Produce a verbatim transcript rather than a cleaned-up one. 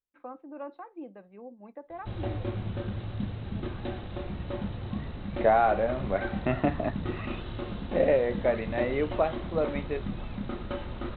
infância e durante a vida, viu? Muita terapia. Caramba! É, Karina, eu particularmente